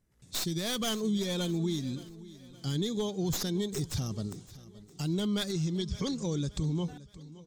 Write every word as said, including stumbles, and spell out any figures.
sidee baan u yeelan wiil anigoo uusan nin itaaban annama ihimid xun oo la tuhmo